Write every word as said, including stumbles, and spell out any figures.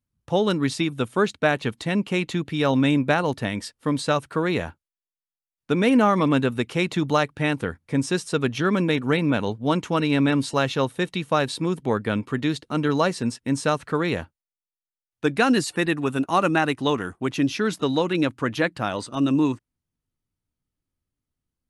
Poland received the first batch of ten K two P L main battle tanks from South Korea. The main armament of the K two Black Panther consists of a German-made Rheinmetall one twenty millimeter L fifty-five smoothbore gun produced under license in South Korea. The gun is fitted with an automatic loader which ensures the loading of projectiles on the move.